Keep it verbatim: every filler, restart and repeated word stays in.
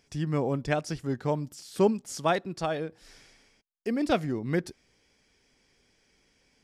Time und herzlich willkommen zum zweiten Teil im Interview mit